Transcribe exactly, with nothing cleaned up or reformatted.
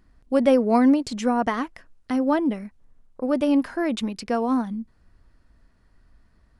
Would they warn me to draw back, I wonder, or would they encourage me to go on?